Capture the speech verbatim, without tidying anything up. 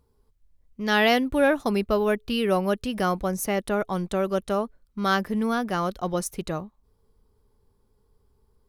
নাৰায়ণপুৰৰ সমীপৱৰ্তী ৰঙতি গাঁও পঞ্চায়তৰ অন্তৰ্গত মাঘনোৱা গাঁৱত অৱস্থিত